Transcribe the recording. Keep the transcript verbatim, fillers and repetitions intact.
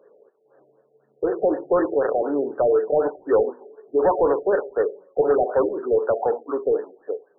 Esta histórica herramienta de traducción llegó a conocerse como la políglota complutense.